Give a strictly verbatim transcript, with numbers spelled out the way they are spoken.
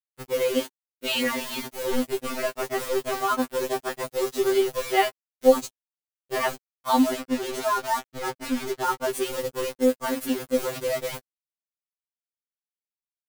செய்வது குறித்து பரிசீலித்து வருகிறது.